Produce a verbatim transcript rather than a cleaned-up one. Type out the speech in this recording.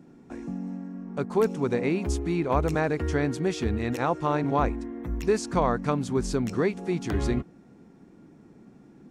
Equipped with an eight-speed automatic transmission in Alpine White. This car comes with some great features including